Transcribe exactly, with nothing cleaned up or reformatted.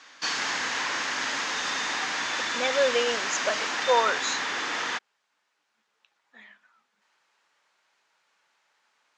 It never rains, but it pours.